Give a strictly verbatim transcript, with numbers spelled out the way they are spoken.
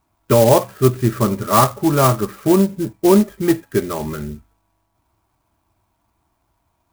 Dort wird sie von Dracula gefunden und mitgenommen.